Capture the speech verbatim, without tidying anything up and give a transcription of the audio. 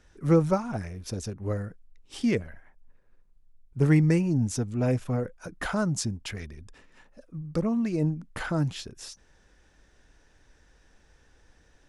revives, as it were, here. The remains of life are concentrated, but only in conscious,